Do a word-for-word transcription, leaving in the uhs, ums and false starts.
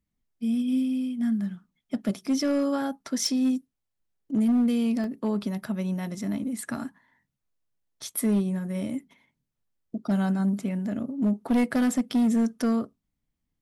ええ、なんだろう。やっぱ陸上は年、年齢が大きな壁になるじゃないですか。きついので、だからなんて言うんだろう。もうこれから先ずっと